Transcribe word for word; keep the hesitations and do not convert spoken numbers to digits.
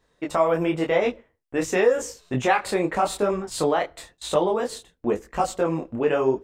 Guitar with me today. This is the Jackson Custom Select Soloist with Custom Widow